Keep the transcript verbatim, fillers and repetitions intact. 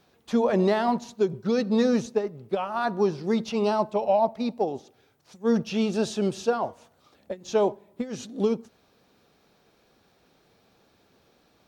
to announce the good news that God was reaching out to all peoples through Jesus himself. And so here's Luke